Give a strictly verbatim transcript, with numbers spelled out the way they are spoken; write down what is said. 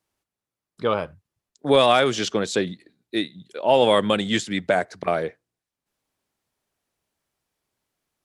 Go ahead. Well, I was just going to say it, all of our money used to be backed by